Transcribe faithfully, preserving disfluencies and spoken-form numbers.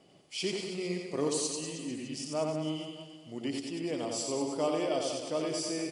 Všichni prostí i významní mu dychtivě naslouchali a říkali si,